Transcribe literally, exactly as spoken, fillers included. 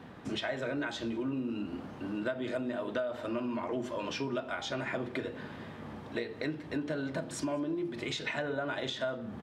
مش عايز اغني عشان يقولوا ان ده بيغني او ده فنان معروف او مشهور، لا عشان انا حابب كده. انت انت اللي انت بتسمعه مني بتعيش الحاله اللي انا عايشها.